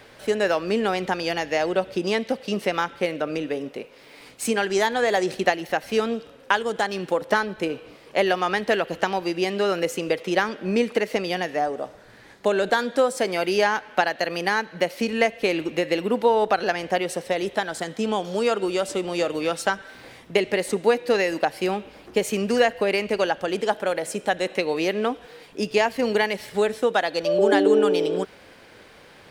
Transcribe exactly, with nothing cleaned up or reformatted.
de dos mil noventa millones de euros, quinientos quince más que en dos mil veinte. Sin olvidarnos de la digitalización, algo tan importante en los momentos en los que estamos viviendo, donde se invertirán mil trece millones de euros. Por lo tanto, señorías, para terminar, decirles que el, desde el Grupo Parlamentario Socialista nos sentimos muy orgullosos y muy orgullosas del presupuesto de educación, que sin duda es coherente con las políticas progresistas de este Gobierno y que hace un gran esfuerzo para que ningún alumno ni ningún